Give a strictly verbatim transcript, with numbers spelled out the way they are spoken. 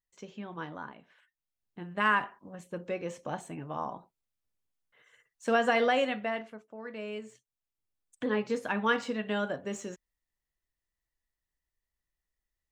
to heal my life. And that was the biggest blessing of all. So as I laid in bed for four days, and I just, I want you to know that this is